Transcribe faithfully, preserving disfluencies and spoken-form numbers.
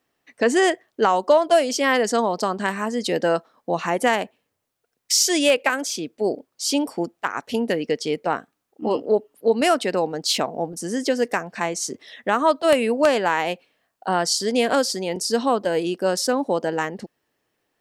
可是老公对于现在的生活状态，他是觉得我还在事业刚起步辛苦打拼的一个阶段，我我我没有觉得我们穷，我们只是就是刚开始。然后对于未来呃十年二十年之后的一个生活的蓝图，